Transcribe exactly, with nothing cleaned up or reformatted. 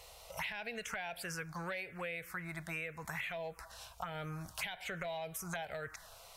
having the traps is a great way for you to be able to help um, capture dogs that are